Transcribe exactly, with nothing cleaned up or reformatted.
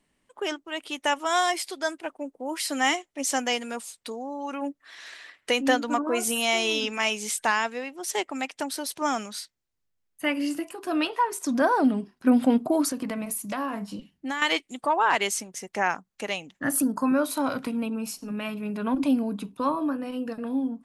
Tranquilo por aqui. Tava estudando para concurso, né? Pensando aí no meu futuro, tentando uma coisinha Nossa, aí mais estável. E você, como é que estão os seus planos? você acredita que eu também estava estudando para um concurso aqui da minha cidade? Na área, em qual área assim que você tá querendo? Assim, como eu só eu terminei meu ensino médio, ainda não tenho o diploma, né? Ainda não,